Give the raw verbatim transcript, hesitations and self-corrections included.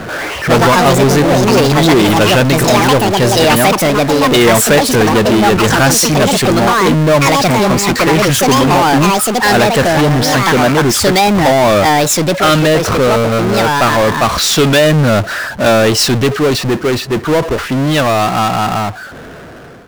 Tu vas devoir arroser ton bambou et il va jamais grandir de quasi rien. Et en fait, il y a des, il y a des racines absolument énormes qui sont en train de se créer jusqu'au moment où, à la quatrième ou cinquième année, le truc prend euh, un mètre euh, par, par semaine, euh, il se déploie, il se déploie, il se déploie pour finir à... à, à